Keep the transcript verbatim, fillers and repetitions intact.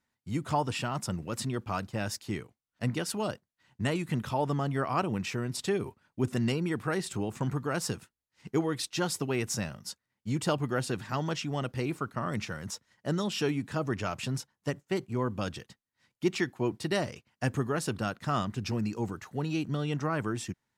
You call the shots on what's in your podcast queue. And guess what? Now you can call them on your auto insurance too with the Name Your Price tool from Progressive. It works just the way it sounds. You tell Progressive how much you want to pay for car insurance, and they'll show you coverage options that fit your budget. Get your quote today at Progressive dot com to join the over twenty-eight million drivers who...